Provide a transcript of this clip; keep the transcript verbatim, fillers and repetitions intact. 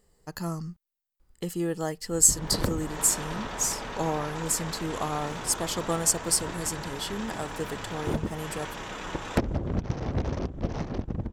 dot com. If you would like to listen to deleted scenes, or listen to our special bonus episode presentation of the Victorian Penny Dreadful